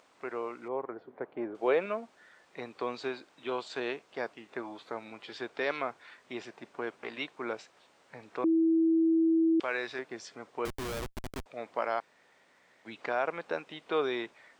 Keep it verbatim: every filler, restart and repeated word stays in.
pero luego resulta que es bueno. Entonces yo sé que a ti te gusta mucho ese tema y ese tipo de películas. Entonces parece que sí me puede ayudar como para ubicarme tantito de